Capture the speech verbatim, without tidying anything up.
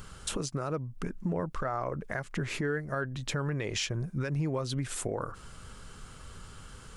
was not a bit more proud after hearing our determination than he was before.